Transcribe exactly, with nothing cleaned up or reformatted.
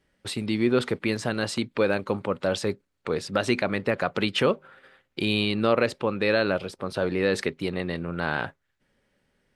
los individuos que piensan así puedan comportarse pues básicamente a capricho y no responder a las responsabilidades que tienen en una